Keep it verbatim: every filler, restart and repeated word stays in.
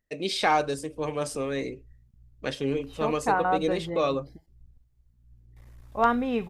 É nichada essa informação aí. Mas foi uma informação que eu peguei na Chocada, escola. gente. Ô, amigo,